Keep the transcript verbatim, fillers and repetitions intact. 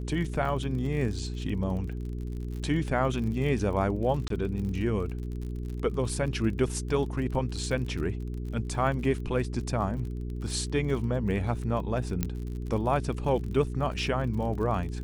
Two thousand years, she moaned. Two thousand years have I wanted and endured. But though century doth still creep on to century, and time give place to time, the sting of memory hath not lessened, the light of hope doth not shine more bright.